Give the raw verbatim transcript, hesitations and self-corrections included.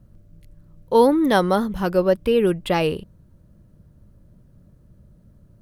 ঔম নমঃ ভগৱতে ৰুদ্ৰায়ে।